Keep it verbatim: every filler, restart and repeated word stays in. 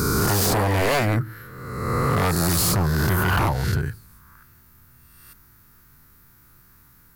Some difficulty.